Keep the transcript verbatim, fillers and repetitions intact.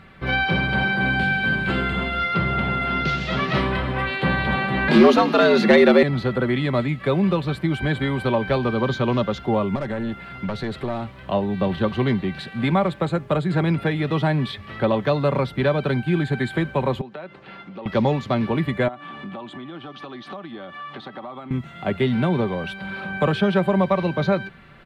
Nosaltres gairebé ens atreviríem a dir que un dels estius més vius de l'alcalde de Barcelona, Pasqual Maragall, va ser, esclar, el dels Jocs Olímpics. Dimarts passat precisament feia dos anys que l'alcalde respirava tranquil i satisfet pel resultat del que molts van qualificar dels millors Jocs de la història, que s'acabaven aquell nou d'agost. Però això ja forma part del passat.